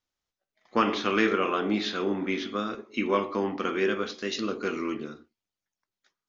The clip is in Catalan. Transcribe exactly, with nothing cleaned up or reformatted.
Quan celebra la missa un bisbe, igual que un prevere vesteix la casulla.